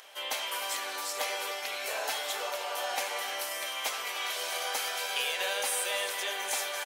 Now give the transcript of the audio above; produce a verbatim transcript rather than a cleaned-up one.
Tuesday would be a joy. In a sentence,